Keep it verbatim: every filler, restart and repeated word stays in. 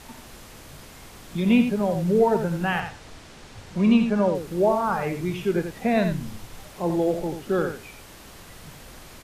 You need to know more than that. We need to know why we should attend a local church.